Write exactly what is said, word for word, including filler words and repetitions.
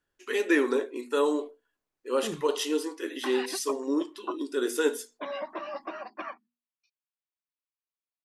perdeu, né? Então, eu acho que potinhos inteligentes são muito interessantes.